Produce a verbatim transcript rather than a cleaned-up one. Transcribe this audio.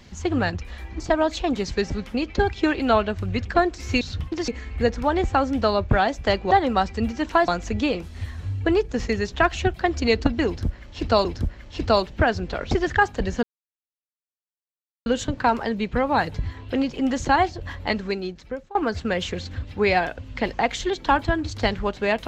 segment. Several changes which would need to occur in order for Bitcoin to see that one thousand dollar price tag that we must identify once again. We need to see the structure continue to build, he told. He told presenters. He discussed the solution come and be provided. We need indices and we need performance measures. We are, can actually start to understand what we are talking